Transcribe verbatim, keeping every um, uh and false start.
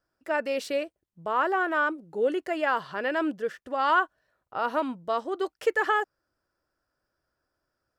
अमेरिकादेशे बालानां गोलिकया हननं दृष्ट्वा अहं बहु दुःखितः।